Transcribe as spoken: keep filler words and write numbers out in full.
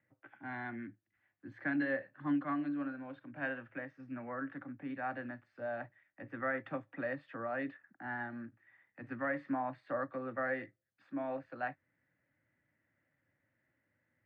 Um, it's kind of Hong Kong is one of the most competitive places in the world to compete at, and it's uh, it's a very tough place to ride. Um, it's a very small circle, a very small select.